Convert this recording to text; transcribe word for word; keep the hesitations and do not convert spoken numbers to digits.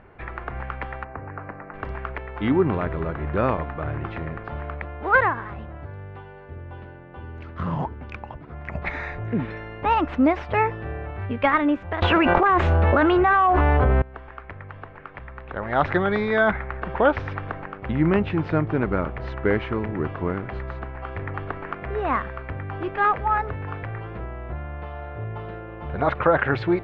You wouldn't like a lucky dog by any chance. Would I? Thanks, mister. You got any special requests, let me know. Can we ask him any uh, requests? You mentioned something about special requests. Yeah. You got one? The Nutcracker Suite